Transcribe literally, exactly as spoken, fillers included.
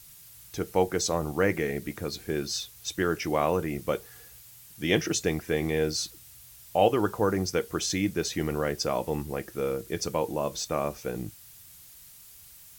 to focus on reggae because of his spirituality. But the interesting thing is all the recordings that precede this Human Rights album, like the It's About Love stuff and